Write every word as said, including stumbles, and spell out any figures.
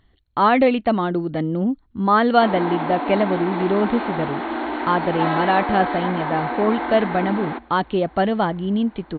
ಆಡಳಿತ ಮಾಡುವುದನ್ನು ಮಾಲ್ವಾದಲ್ಲಿದ್ದ ಕೆಲವರು ವಿರೋಧಿಸಿದರು, ಆದರೆ ಮರಾಠಾ ಸೈನ್ಯದ ಹೋಳ್ಕರ್ ಬಣವು ಆಕೆಯ ಪರವಾಗಿ ನಿಂತಿತು.